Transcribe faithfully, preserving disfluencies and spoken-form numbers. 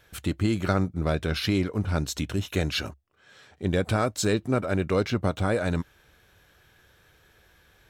F D P-Granden Walter Scheel und Hans-Dietrich Genscher. In der Tat, selten hat eine deutsche Partei einem